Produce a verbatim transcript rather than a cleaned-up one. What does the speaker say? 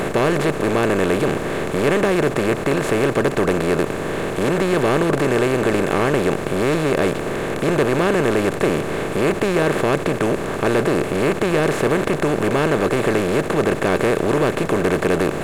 பால்ஜெட் விமான நிலையம் இரண்டாயிரத்தி எட்டில் செயல்பட தொடங்கியது. இந்திய வானூர்தி நிலையங்களின் ஆணையம் ஏ ஏ ஐ இந்த விமான நிலையத்தை ஏ டி ஆர் ஃபார்ட்டி டூ அல்லது ஏ டி ஆர் செவன்டி டூ விமான வகைகளை இயக்குவதற்காக உருவாக்கி கொண்டிருக்கிறது.